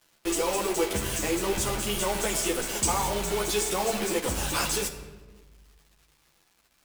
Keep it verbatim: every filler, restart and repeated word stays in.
All the wicked, ain't no turkey on Thanksgiving. My homeboy just don't be nigga. I just